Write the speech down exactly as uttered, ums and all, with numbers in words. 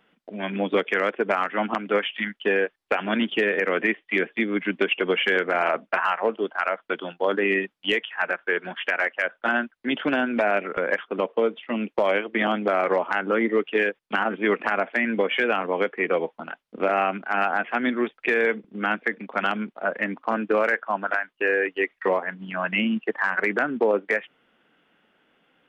مذاکرات برجام هم داشتیم که زمانی که اراده سیاسی وجود داشته باشه و به هر حال دو طرف به دنبال یک هدف مشترک هستند میتونن بر اختلافاتشون فائق بیان و راه حلایی رو که منظور طرفین باشه در واقع پیدا بکنن و از همین روز که من فکر میکنم امکان داره کاملا که یک راه میانه‌ای که تقریبا بازگشت